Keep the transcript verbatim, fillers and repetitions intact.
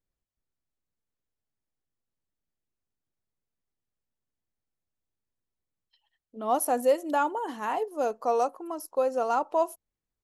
Nossa, às vezes me dá uma raiva, coloca umas coisas lá, o povo